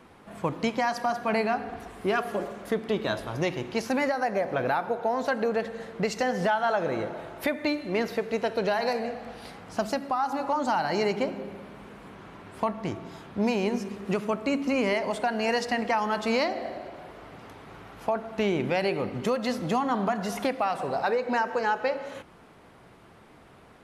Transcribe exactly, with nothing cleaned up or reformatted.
चालीस के आसपास पड़ेगा या पचास के आसपास। देखिए किस में ज़्यादा गैप लग रहा है, आपको कौन सा डिस्टेंस ज़्यादा लग रही है, पचास मीन्स पचास तक तो जाएगा ही नहीं। सबसे पास में कौन सा आ रहा है, ये देखिए चालीस मीन्स जो तैंतालीस है उसका नियरेस्ट एंड क्या होना चाहिए, चालीस। वेरी गुड, जो जिस जो नंबर जिसके पास होगा। अब एक मैं आपको यहाँ पे